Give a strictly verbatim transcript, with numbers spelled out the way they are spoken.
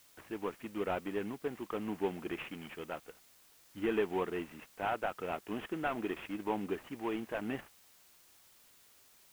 vor fi durabile nu pentru că nu vom greși niciodată. Ele vor rezista dacă atunci când am greșit vom găsi voința nes